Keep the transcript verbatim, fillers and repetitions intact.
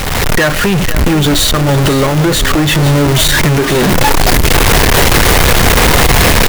Daffy uses some of the longest reaching moves in the game.